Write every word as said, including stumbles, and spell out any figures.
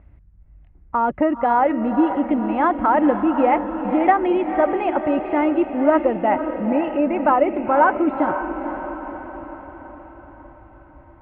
आखरकार मिगी इक नेहा थाह्र लब्भी गेआ ऐ जेह्ड़ा मेरी सभनें अपेक्षाएं गी पूरा करदा ऐ। में एह्दे बारे च बड़ा खुश आं।